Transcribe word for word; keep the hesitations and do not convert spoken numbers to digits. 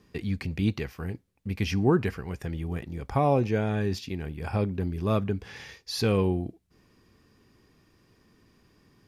that you can be different because you were different with him. You went and you apologized, you know, you hugged him, you loved him. So